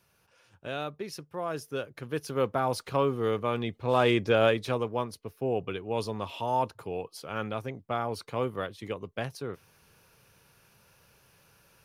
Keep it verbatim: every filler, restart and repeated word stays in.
Uh, I'd be surprised that Kvitova and Bauskova have only played uh, each other once before, but it was on the hard courts, and I think Bauskova actually got the better of